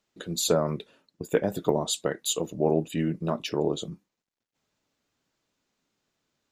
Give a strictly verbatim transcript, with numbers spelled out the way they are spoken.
concerned with the ethical aspects of worldview naturalism.